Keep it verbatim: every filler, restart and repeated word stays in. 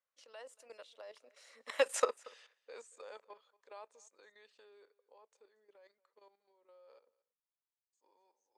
Leistungen erschleichen. Also, dass einfach gratis in irgendwelche Orte irgendwie reinkommen oder so